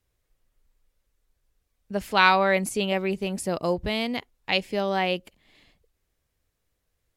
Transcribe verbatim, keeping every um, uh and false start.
the flower and seeing everything so open, I feel like